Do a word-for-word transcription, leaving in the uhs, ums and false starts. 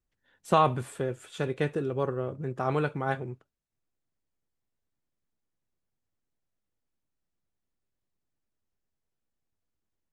صعب في في الشركات اللي بره من تعاملك معاهم.